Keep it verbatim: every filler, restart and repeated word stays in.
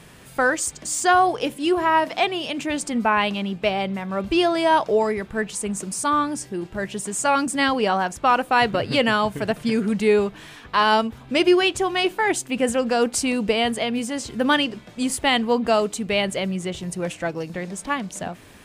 first. So if you have any interest in buying any band memorabilia, or you're purchasing some songs, who purchases songs now? We all have Spotify, but you know, for the few who do, um, maybe wait till May first, because it'll go to bands and musicians. The money you spend will go to bands and musicians who are struggling during this time. So